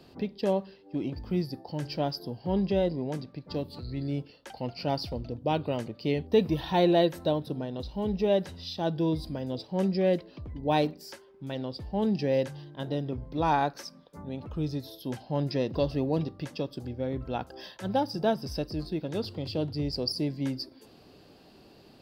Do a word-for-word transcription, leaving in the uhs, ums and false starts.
picture, you increase the contrast to one hundred. We want the picture to really contrast from the background. Okay, take the highlights down to minus one hundred, shadows minus one hundred, whites minus one hundred, and then the blacks we increase it to one hundred because we want the picture to be very black. And that's that's the setting. So you can just screenshot this or save it